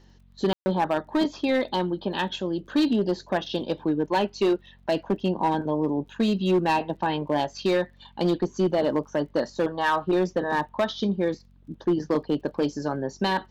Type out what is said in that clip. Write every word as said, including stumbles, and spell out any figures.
So now we have our quiz here, and we can actually preview this question if we would like to by clicking on the little preview magnifying glass here, and you can see that it looks like this. So now here's the map question. Here's please locate the places on this map.